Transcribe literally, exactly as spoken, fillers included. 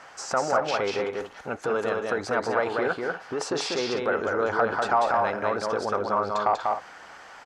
somewhat, somewhat shaded, shaded and fill it in. in. For example, right, right here, here, this is shaded, but it was really hard to tell, and I noticed it when it was on top